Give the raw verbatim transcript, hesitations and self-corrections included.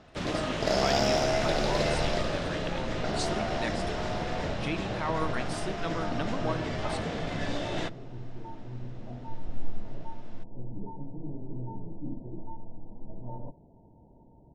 Sleep next door. J D Power ranks Sleep Number number one in customer.